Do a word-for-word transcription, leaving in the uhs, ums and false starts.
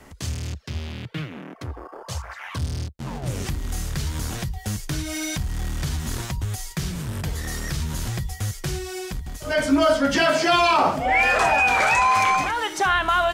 Make some noise for Jeff Shaw! Yeah!